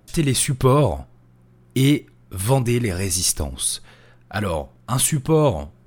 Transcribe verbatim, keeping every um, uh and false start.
achetez les supports et vendez les résistances. Alors, un support,